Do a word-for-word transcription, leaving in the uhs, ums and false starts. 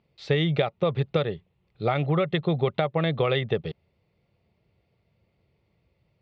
ସେଇ ଗାତ ଭିତରେ ଲାଙ୍ଗୁଡ଼ଟିକୁ ଗୋଟାପଣେ ଗଳେଇ ଦେବେ।